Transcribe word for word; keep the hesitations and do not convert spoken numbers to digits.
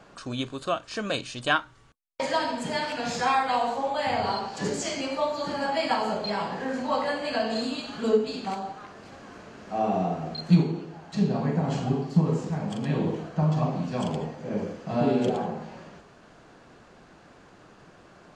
厨艺不错，是美食家。知道你们参加那个十二道风味了，就是谢霆锋做出来的味道怎么样？就是如果跟那个李一伦比呢？啊、呃，哎呦，这两位大厨做的菜我们没有当场比较过。对，呃。